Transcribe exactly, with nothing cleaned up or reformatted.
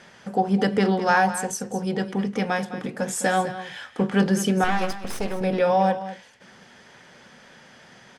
corrida pelo Lattes, essa corrida por ter mais publicação, por produzir mais, por ser o melhor.